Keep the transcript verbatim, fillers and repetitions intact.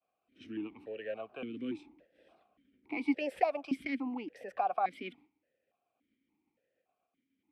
Just really looking forward to getting out there with the boys. Okay, she's been seventy-seven weeks, this codified safe.